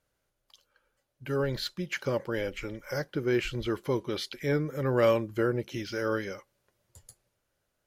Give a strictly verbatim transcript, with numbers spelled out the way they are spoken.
During speech comprehension, activations are focused in and around Wernicke's area.